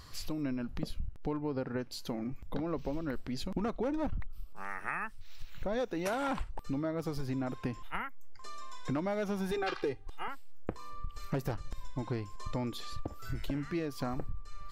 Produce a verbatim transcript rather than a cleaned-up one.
Redstone en el piso. Polvo de redstone. ¿Cómo lo pongo en el piso? ¡Una cuerda! Ajá. ¡Cállate ya! No me hagas asesinarte. ¿Ah? Que no me hagas asesinarte. ¿Ah? Ahí está. Ok, entonces aquí empieza